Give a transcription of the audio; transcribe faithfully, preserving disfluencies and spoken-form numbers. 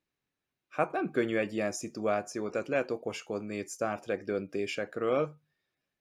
Hát nem könnyű egy ilyen szituáció, tehát lehet okoskodni itt Star Trek döntésekről.